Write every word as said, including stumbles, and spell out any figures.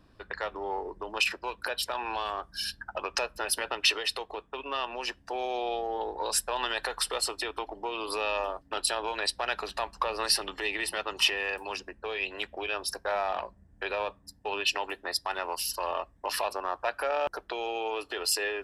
така до, до мъжки футбол, така че там а, адаптацията не смятам, че беше толкова трудна. Може по-странно ми е как успя да се отива толкова бързо за национална отбор на Испания, като там показва наистина добри игри. Смятам, че може би той и Нико Уилямс така придават по-различен облик на Испания в, в фаза на атака, като разбира се